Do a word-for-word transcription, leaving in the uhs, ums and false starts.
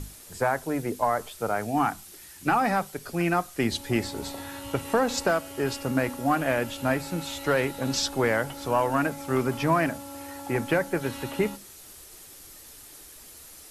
exactly the arch that I want. Now I have to clean up these pieces. The first step is to make one edge nice and straight and square, so I'll run it through the joiner. The objective is to keep